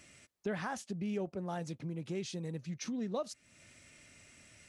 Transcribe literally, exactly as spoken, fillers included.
there has to be open lines of communication. And if you truly love